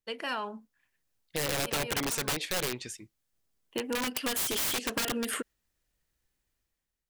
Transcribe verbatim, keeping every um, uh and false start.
Legal. É, ela tem uma Teve premissa uma, bem diferente, assim. teve uma que eu assisti que agora me